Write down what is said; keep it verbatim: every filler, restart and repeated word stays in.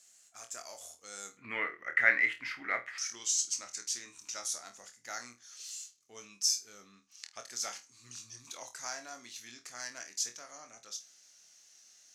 hatte auch äh, nur keinen echten Schulabschluss, ist nach der zehnten Klasse einfach gegangen und ähm, hat gesagt, mich nimmt auch keiner, mich will keiner, et cetera. Und hat das